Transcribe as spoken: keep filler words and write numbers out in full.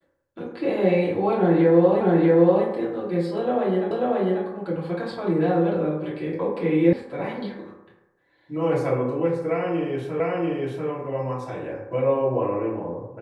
Ok, bueno, yo, bueno, yo entiendo que eso de la ballena, de la ballena como que no fue casualidad, ¿verdad? Porque, ok, es extraño. No, exacto, tuvo extraño y eso extraño y eso es lo que va más allá. Pero bueno, ni modo.